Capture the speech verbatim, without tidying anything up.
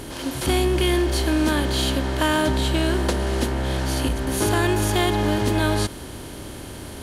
Been thinking too much about you. See the sunset with no